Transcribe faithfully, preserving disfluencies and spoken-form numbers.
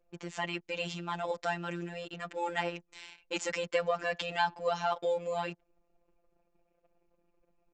Itefari pirihimana otai marunui inaponai. Itsukite wakakina kuaha omuai.